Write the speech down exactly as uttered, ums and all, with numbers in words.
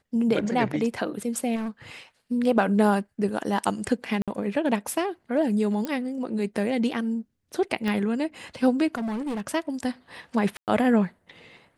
Để Vẫn bữa chưa nào được phải đi. đi thử xem sao. Nghe bảo nờ được gọi là ẩm thực Hà Nội rất là đặc sắc, rất là nhiều món ăn, mọi người tới là đi ăn suốt cả ngày luôn ấy. Thì không biết có món gì đặc sắc không ta, ngoài phở ra rồi.